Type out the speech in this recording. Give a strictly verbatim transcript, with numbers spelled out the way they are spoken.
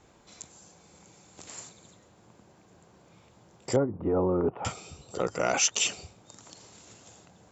как делают какашки.